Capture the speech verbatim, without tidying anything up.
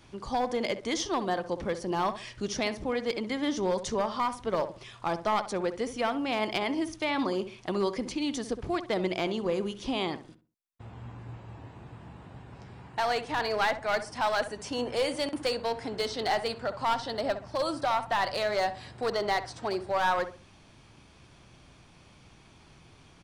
and called in additional medical personnel who transported the individual to a hospital. Our thoughts are with this young man and his family, and we will continue to support them in any way we can. L A County lifeguards tell us the teen is in stable condition. As a precaution, they have closed off that area for the next twenty-four hours.